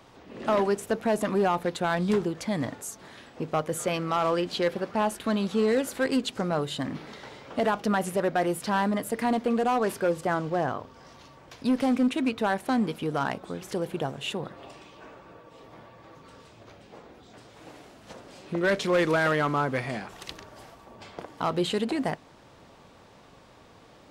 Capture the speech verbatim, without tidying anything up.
Oh, it's the present we offer to our new lieutenants. We bought the same model each year for the past twenty years for each promotion. It optimizes everybody's time, and it's the kind of thing that always goes down well. You can contribute to our fund if you like. We're still a few dollars short. Congratulate Larry on my behalf. I'll be sure to do that.